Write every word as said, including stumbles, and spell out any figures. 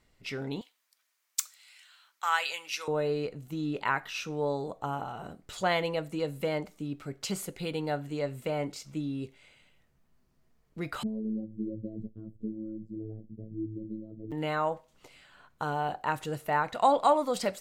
journey. I enjoy the actual uh, planning of the event, the participating of the event, the recalling of the event afterwards, you know, that reliving of it now, uh, after the fact, all, all of those types